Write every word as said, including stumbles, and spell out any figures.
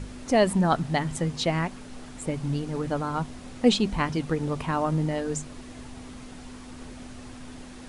"Does not matter, Jack," said Nina with a laugh, as she patted Brindle Cow on the nose.